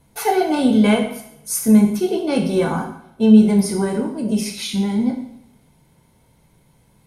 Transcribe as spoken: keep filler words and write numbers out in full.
Afran ayla-d s tmentilin-agi, imi d amezwaru i d-yeskecmen